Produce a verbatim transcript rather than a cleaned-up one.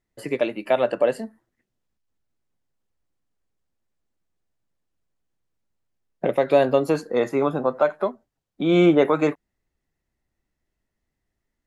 Así que calificarla, ¿te parece? Perfecto, entonces eh, seguimos en contacto y ya cualquier